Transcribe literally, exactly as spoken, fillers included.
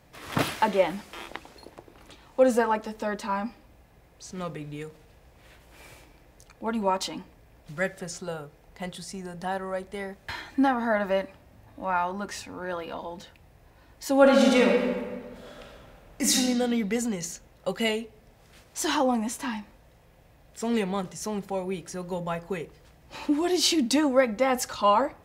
Again. What is that, like the third time? It's no big deal. What are you watching? Breakfast Club. Can't you see the title right there? Never heard of it. Wow, it looks really old. So what did you do? It's really none of your business, okay? So how long this time? It's only a month. It's only four weeks. It'll go by quick. What did you do? Wreck Dad's car?